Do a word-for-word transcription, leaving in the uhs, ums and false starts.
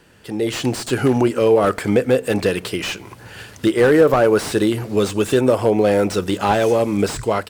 to nations to whom we owe our commitment and dedication. The area of Iowa City was within the homelands of the Iowa, Meskwaki,